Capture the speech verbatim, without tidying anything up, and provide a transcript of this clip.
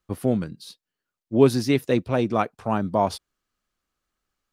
performance was as if they played like prime Barcelona.